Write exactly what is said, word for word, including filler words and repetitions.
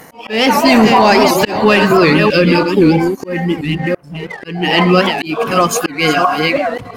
Beth yw gwaith y gwenwyn yn y cwch gwenwyn yn enwedig dros y Gaeleg?